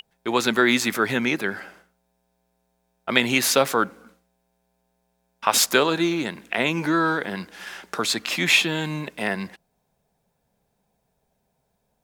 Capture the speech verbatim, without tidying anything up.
It wasn't very easy for him either. I mean, he suffered hostility and anger and persecution and